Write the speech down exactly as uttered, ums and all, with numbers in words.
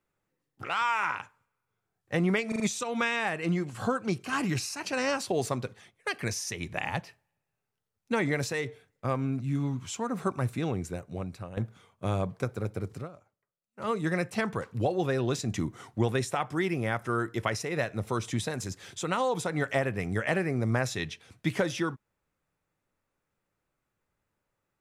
Blah. And you make me so mad and you've hurt me. God, you're such an asshole sometimes. You're not going to say that. No, you're going to say, um, you sort of hurt my feelings that one time. Uh, da, da, da, da, da. No, you're going to temper it. What will they listen to? Will they stop reading after if I say that in the first two sentences? So now all of a sudden you're editing. You're editing the message because you're